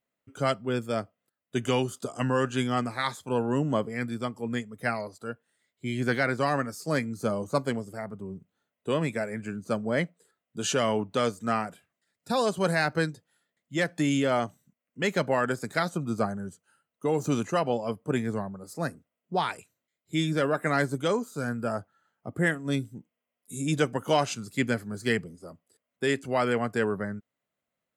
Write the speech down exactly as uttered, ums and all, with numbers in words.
cut with uh, the ghost emerging on the hospital room of Andy's uncle, Nate McAllister. He's got his arm in a sling, so something must have happened to him. To him. He got injured in some way. The show does not tell us what happened, yet the uh, makeup artists and costume designers go through the trouble of putting his arm in a sling. Why? He's uh, recognized the ghosts, and uh, apparently he took precautions to keep them from escaping. So that's why they want their revenge.